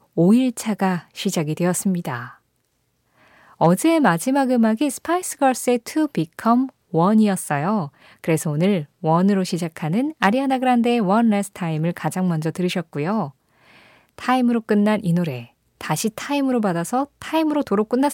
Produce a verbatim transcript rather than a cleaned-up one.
오 일차가 시작이 되었습니다. 어제의 마지막 음악이 스파이스 걸스의 To Become One이었어요. 그래서 오늘 원으로 시작하는 아리아나 그란데의 One Last Time을 가장 먼저 들으셨고요. 타임으로 끝난 이 노래, 다시 타임으로 받아서 타임으로 도로 끝났습니다.